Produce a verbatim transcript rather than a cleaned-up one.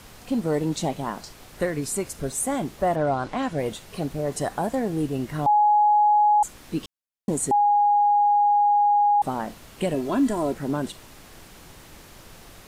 Converting checkout, thirty-six percent better on average compared to other leading commerce. Because five, get a one dollar per month